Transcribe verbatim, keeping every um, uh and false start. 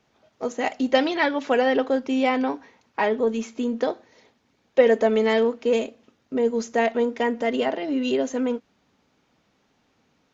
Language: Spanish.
O sea, y también algo fuera de lo cotidiano, algo distinto, pero también algo que me gusta, me encantaría revivir, o sea, me